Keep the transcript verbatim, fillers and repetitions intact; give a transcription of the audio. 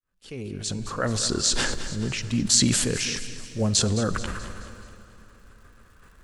Caves and crevices in which deep-sea fish once lurked.